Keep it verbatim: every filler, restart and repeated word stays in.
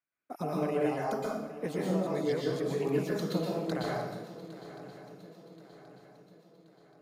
A la Marina és un dels moviments de tot el contrari.